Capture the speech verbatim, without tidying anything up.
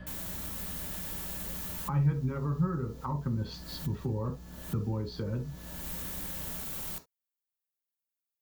I had never heard of alchemists before, the boy said.